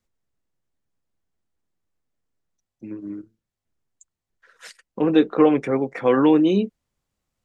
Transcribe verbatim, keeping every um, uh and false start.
음. 어 근데 그러면 결국 결론이